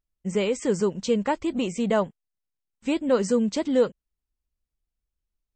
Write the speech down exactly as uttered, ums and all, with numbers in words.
dễ sử dụng trên các thiết bị di động. Viết nội dung chất lượng.